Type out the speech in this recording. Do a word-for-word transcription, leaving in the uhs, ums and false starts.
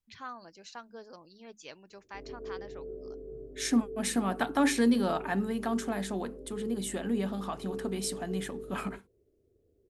唱了，就上各种音乐节目就翻唱他那首歌。是吗？是吗？当当时那个 M V 刚出来的时候，我就是那个旋律也很好听，我特别喜欢那首歌儿。